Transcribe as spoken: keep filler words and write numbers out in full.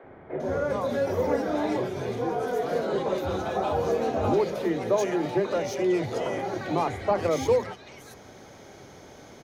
Multidão de gente aqui na Sacra do